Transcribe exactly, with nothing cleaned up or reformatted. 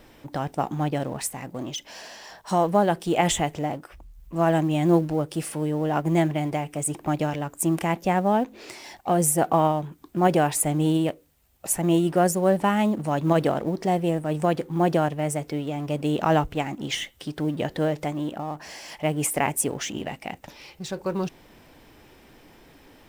tartva Magyarországon is. Ha valaki esetleg valamilyen okból kifolyólag nem rendelkezik magyar lakcímkártyával, az a magyar személy, személyigazolvány, vagy magyar útlevél, vagy, vagy magyar vezetői engedély alapján is ki tudja tölteni a regisztrációs íveket. És akkor most